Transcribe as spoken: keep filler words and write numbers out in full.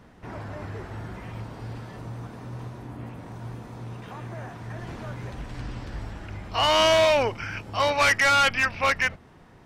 Oh! Oh my god, you're fucking...